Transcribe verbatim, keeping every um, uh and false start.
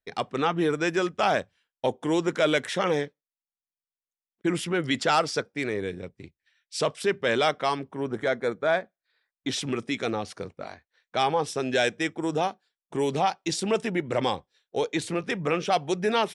अपना भी हृदय जलता है और क्रोध का लक्षण है, फिर उसमें विचार शक्ति नहीं रह जाती। सबसे पहला काम क्रोध क्या करता है? स्मृति का नाश करता है। कामा संजायते क्रोधा, क्रोधा स्मृति विभ्रमा, और स्मृति भ्रंशा बुद्धिनाश